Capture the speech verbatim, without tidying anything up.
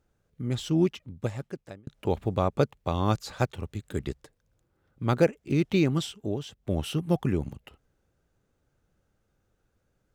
مےٚ سوٗچ بہٕ ہیکہٕ تمہِ تحفہٕ باپت پانژھ ہتھَ رۄپیہ كڈِتھ مگر اے ٹی ایمس اوس پونسہٕ مۄکلیومُت۔